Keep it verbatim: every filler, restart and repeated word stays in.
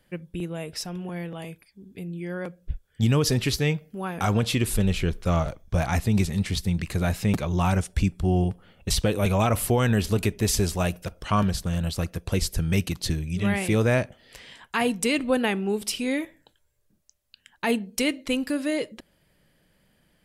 would be like somewhere like in Europe. You know what's interesting? What? I want you to finish your thought, but I think it's interesting because I think a lot of people, especially like a lot of foreigners, look at this as like the promised land, as like the place to make it to. You didn't right. feel that? I did when I moved here. I did think of it